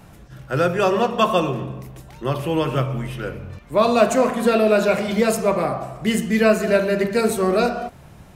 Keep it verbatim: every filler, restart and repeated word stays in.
Hele bir anlat bakalım. Nasıl olacak bu işler? Vallahi çok güzel olacak İlyas Baba. Biz biraz ilerledikten sonra